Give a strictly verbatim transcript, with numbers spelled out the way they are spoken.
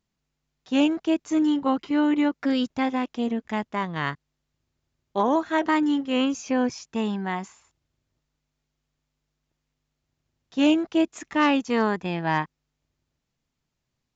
献血にご協力いただける方が大幅に減少しています。献血会場では、